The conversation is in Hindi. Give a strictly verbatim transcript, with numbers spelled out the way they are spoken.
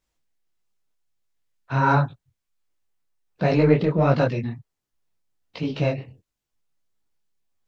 हाँ, पहले बेटे को आधा देना है। ठीक है।